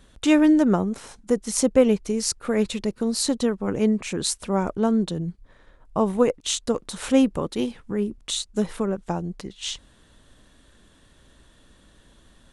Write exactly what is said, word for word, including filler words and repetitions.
During the month, the disabilities created a considerable interest throughout London, of which Doctor Fleabody reaped the full advantage.